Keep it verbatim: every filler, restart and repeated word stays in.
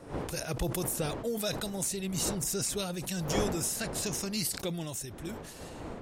À propos de ça, on va commencer l'émission de ce soir avec un duo de saxophonistes comme on n'en sait plus.